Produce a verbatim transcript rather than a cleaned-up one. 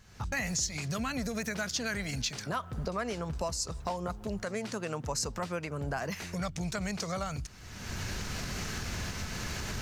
Pensi, domani dovete darci la rivincita. No, domani non posso. Ho un appuntamento che non posso proprio rimandare. Un appuntamento galante.